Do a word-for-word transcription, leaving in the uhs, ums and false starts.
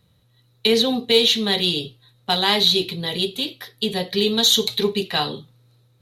És un peix marí, pelàgic-nerític i de clima subtropical.